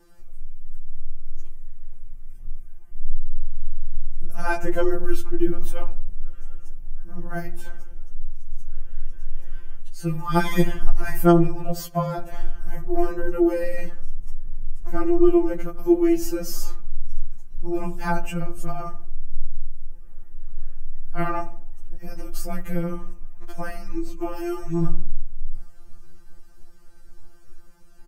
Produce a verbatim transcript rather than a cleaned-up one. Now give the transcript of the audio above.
I think I'm at risk for doing so. Alright. So I, I found a little spot. I wandered away. Found a little like an oasis. A little patch of, uh, I don't know. It looks like a plains biome.